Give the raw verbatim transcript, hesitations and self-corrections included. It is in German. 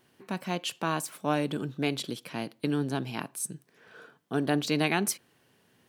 Dankbarkeit, Spaß, Freude und Menschlichkeit in unserem Herzen. Und dann stehen da ganz